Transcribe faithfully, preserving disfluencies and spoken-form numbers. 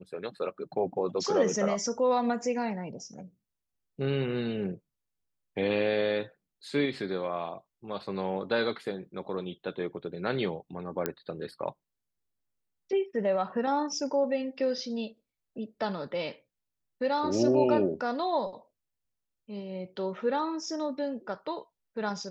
ですよね。おそらく高校と比そうですね。べたら。そこは間違いないですね。うんうん。えー、スイスでは、まあその大学生の頃に行ったということで何を学ばれてたんですか？スイスではフランス語を勉強しに行ったので、フランス語学おー。科の、えっと、フランスの文化とフランス